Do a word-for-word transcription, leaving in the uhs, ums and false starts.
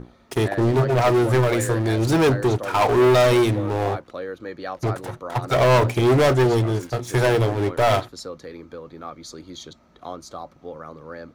이렇게 공룡을 하는 생활이 있었는데 요즘엔 또 다 온라인 뭐 어, 개인화되고 있는 세상이다 보니까